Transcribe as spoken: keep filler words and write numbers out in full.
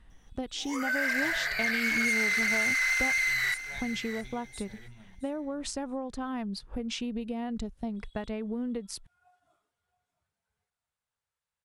that she never wished any evil to her, but when she reflected, there were several times when she began to think that a wounded spirit